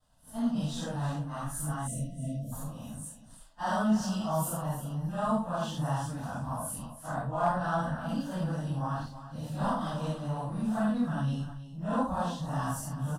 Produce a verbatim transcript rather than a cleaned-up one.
and make sure that you're maximizing meaningful gains. L M T also has a no questions asked refund policy for watermelon or any flavor that you want. If you don't like it, they will refund your money, no questions asked, and